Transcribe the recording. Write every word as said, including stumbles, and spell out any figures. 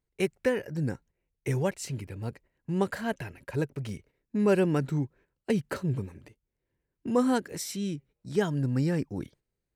Actor ꯑꯗꯨꯅ ꯑꯦꯋꯥꯔꯗꯁꯤꯡꯒꯤꯗꯃꯛ ꯃꯈꯥ ꯇꯥꯅ ꯈꯜꯂꯛꯄꯒꯤ ꯃꯔꯝ ꯑꯗꯨ ꯑꯩ ꯈꯪꯕ ꯉꯝꯗꯦ꯫ ꯃꯍꯥꯛ ꯑꯁꯤ ꯌꯥꯝꯅ ꯃꯌꯥꯏ ꯑꯣꯏ꯫